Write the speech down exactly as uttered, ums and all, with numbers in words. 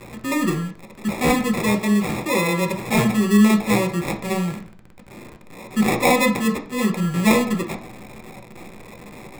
Maybe he found himself in a store where the fountain of new houses stand. He started to think and ran to the